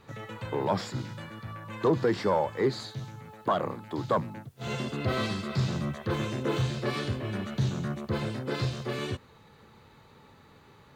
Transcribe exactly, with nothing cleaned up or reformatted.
L'oci. Tot això és per tothom.